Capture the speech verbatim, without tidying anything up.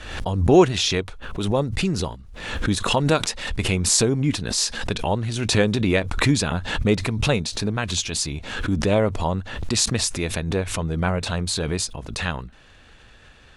On board his ship was one Pinzon, whose conduct became so mutinous that on his return to Dieppe, Cousin made complaint to the magistracy, who thereupon dismissed the offender from the maritime service of the town.